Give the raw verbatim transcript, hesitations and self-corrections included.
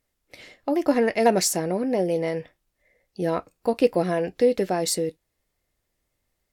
Oliko hän elämässään onnellinen ja kokiko hän tyytyväisyyttä?